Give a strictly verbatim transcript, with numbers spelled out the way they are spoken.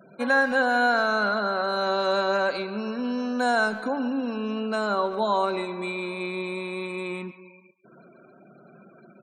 لنا إنا كنا ظالمين